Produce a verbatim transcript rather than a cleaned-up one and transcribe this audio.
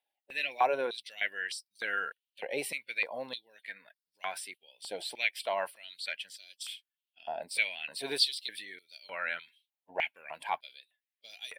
And then a lot of those drivers, they're they're async, but they only work in like raw S Q L. So select star from such and such, uh, and so on. And so this just gives you the O R M wrapper on top of it. But I,